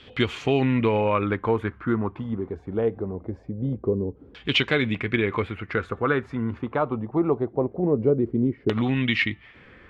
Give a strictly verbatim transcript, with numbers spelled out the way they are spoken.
più a fondo alle cose più emotive che si leggono, che si dicono, e cercare di capire cosa è successo, qual è il significato di quello che qualcuno già definisce l'undici